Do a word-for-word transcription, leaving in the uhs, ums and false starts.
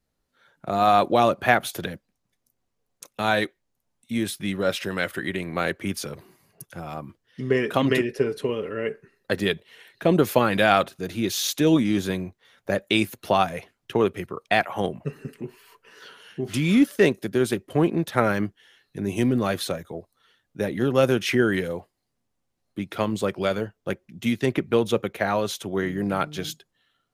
Uh, while at Pabst today, I used the restroom after eating my pizza. Um, you made it, you made to, it to the toilet, right? I did. Come to find out that he is still using that eighth ply toilet paper at home. Do you think that there's a point in time in the human life cycle that your leather Cheerio becomes like leather? Like, do you think it builds up a callus to where you're not just